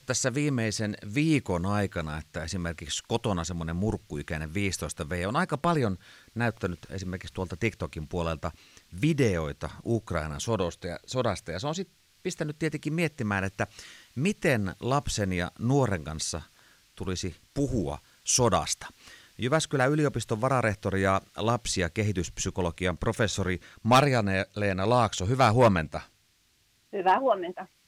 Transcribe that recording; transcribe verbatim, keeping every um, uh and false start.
tässä viimeisen viikon aikana, että esimerkiksi kotona semmoinen murkkuikäinen viisitoista vuotias on aika paljon näyttänyt esimerkiksi tuolta TikTokin puolelta videoita Ukrainan sodasta ja, sodasta, ja se on sitten pistänyt tietenkin miettimään, että miten lapsen ja nuoren kanssa tulisi puhua sodasta. Jyväskylän yliopiston vararehtori ja lapsi- ja kehityspsykologian professori Marja-Leena Laakso, hyvää huomenta. Hyvää huomenta.